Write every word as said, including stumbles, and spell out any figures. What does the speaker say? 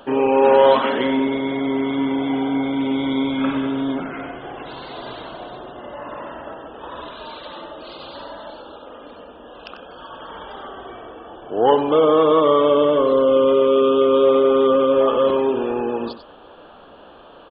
وما